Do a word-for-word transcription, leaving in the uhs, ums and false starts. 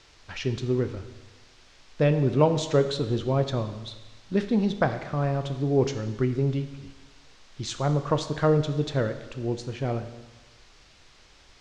Ash into the river. Then, with long strokes of his white arms, lifting his back high out of the water and breathing deeply, he swam across the current of the Terek towards the chalet.